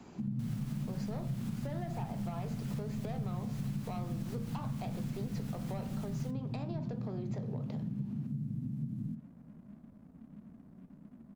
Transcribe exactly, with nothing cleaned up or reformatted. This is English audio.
Also, sailors are advised to close their mouths while look out at the sea to avoid consuming any of the polluted water.